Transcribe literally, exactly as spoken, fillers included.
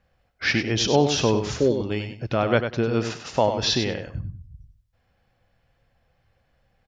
She is also formerly a director of Pharmacia.